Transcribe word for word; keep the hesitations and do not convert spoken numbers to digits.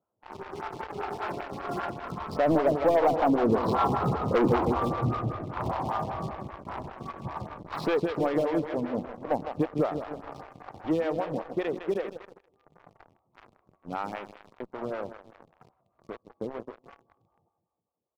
Estamos da escola, estamos da Six. Well, you got to one more. Come on, hit drop. Yeah, one more. Get it, get it. Nice. Hit the rail. Stay with it.